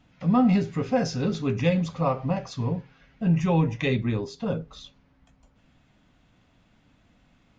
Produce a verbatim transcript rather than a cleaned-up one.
Among his professors were James Clerk Maxwell and George Gabriel Stokes.